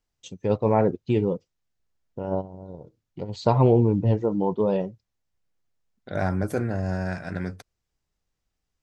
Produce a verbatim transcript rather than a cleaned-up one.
عشان في رقم أعلى بكتير دلوقتي. ف أنا الصراحة مؤمن بهذا الموضوع يعني. عامة آه، أنا